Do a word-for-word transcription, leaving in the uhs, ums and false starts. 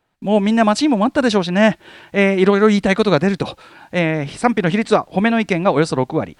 もうみんな待ちにも待ったでしょうしね、えー、いろいろ言いたいことが出ると、えー、賛否の比率は褒めの意見がおよそろくわり、